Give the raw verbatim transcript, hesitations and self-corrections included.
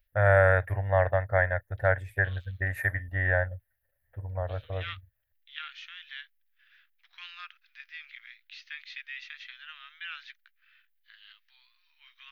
Ee, durumlardan kaynaklı tercihlerimizin değişebildiği yani durumlarda Ya kalabilir. ya şöyle bu konular dediğim gibi kişiden kişiye değişen şeyler ama ben birazcık e, bu uygulama